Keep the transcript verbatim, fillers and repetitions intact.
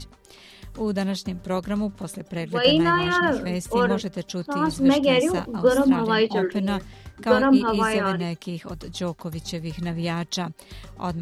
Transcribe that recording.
U današnjem programu posle pregleda najvažnijih vesti možete čuti izveštaj sa Australian Opena kao i izjave nekih od Đokovićevih navijača.